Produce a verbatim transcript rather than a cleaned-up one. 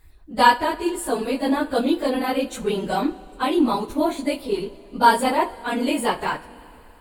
दातातील संवेदना कमी करणारे च्युइंग गम आणि माउथवॉश देखील बाजारात आणले जातात.